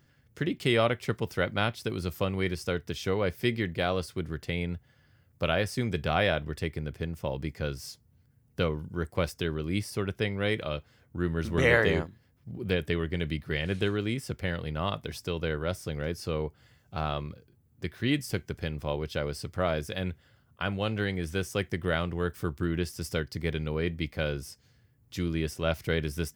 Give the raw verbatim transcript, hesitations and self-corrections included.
Pretty chaotic triple threat match that was a fun way to start the show. I figured Gallus would retain, but I assumed the Dyad were taking the pinfall because the request their release sort of thing, right? Uh, rumors were that they, that they were going to be granted their release. Apparently not. They're still there wrestling, right? So um, the Creeds took the pinfall, which I was surprised. And I'm wondering, is this like the groundwork for Brutus to start to get annoyed because Julius left, right? Is this